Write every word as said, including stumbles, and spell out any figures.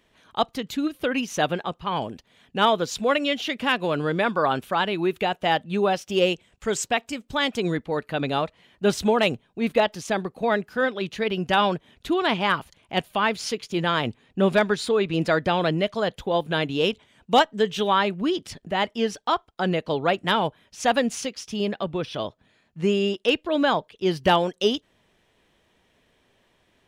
up to two dollars and thirty-seven cents a pound. Now, this morning in Chicago, and remember, on Friday, we've got that U S D A prospective planting report coming out. This morning, we've got December corn currently trading down two and a half at five sixty-nine. November soybeans are down a nickel at twelve ninety-eight. But the July wheat, that is up a nickel right now, seven sixteen a bushel. The April milk is down eight.